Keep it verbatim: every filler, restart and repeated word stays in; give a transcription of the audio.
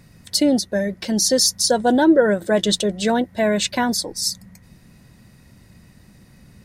Tunesburg consists of a number of registered joint parish councils.